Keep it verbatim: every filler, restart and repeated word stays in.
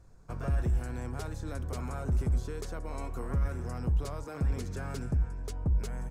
My body, her name Holly, she like to pop Molly. Kicking shit, chopper on karate. Round of applause, that nigga's Johnny.